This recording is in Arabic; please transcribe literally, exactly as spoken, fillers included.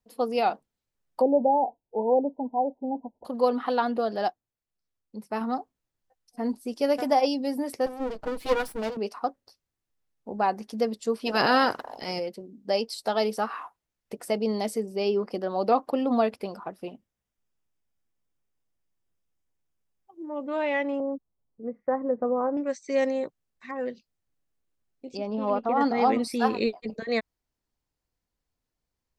فظيعة. كل ده وهو لسه مش عارف في ناس هتدخل جوه المحل عنده ولا لا. انت فاهمة؟ فانت كده كده اي بيزنس لازم يكون فيه راس مال بيتحط، وبعد كده بتشوفي بقى آه، تبداي تشتغلي صح، تكسبي الناس ازاي وكده. الموضوع كله ماركتينج حرفيا. الموضوع يعني مش سهل طبعا، بس يعني حاول. انتي يعني احكي هو لي كده، طبعا طيب اه مش انتي سهل. ايه الدنيا؟